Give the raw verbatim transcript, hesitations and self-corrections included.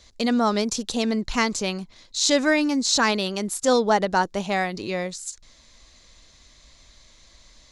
In a moment he came in panting, shivering and shining, and still wet about the hair and ears.